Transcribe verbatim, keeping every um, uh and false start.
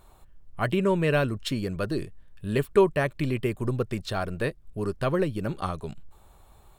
Adenomera லுட்சி என்பது லெப்டோடேக்டிலிடே குடும்பத்தைச் சார்ந்த ஒரு தவளை இனம் ஆகும்.